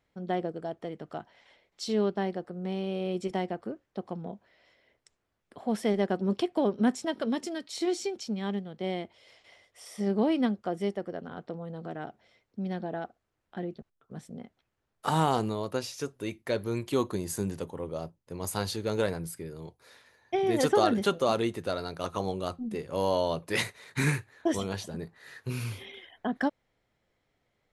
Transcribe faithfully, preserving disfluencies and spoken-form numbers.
大学があったりとか、中央大学、明治大学とかも、法政大学も結構街中、街の中心地にあるので、すごいなんか贅沢だなと思いながら、見ながら歩いてますね。ああ、あの、私ちょっと一回文京区に住んでた頃があって、まあさんしゅうかんぐらいなんですけれども。で、ちええ、そうょっとある、ちょっとなんですね。歩いてたらなんか赤門があっうん。て、おーって思いましたね。赤